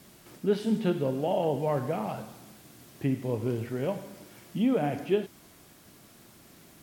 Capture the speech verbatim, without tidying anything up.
Listen to the law of our God, people of Israel. You act just